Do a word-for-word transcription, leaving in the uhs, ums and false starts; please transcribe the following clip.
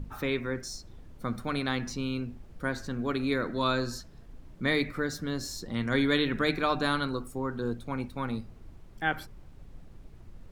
favorites from twenty nineteen. Preston, what a year it was. Merry Christmas, and are you ready to break it all down and look forward to twenty twenty? Absolutely.